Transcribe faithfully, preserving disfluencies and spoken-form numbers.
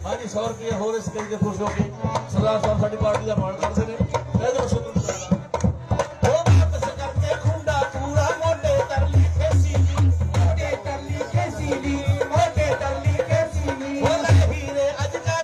हाँ जी सौ रुपये होर इस करिए खुश हो के सरदार साहब साडी पार्टी का मान करते हैं।